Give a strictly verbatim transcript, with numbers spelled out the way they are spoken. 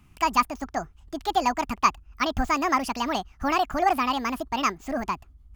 जितका जास्त चुकतो तितके ते लवकर थकतात आणि ठोसा न मारू शकल्यामुळे होणारे खोलवर जाणारे मानसिक परिणाम सुरू होतात.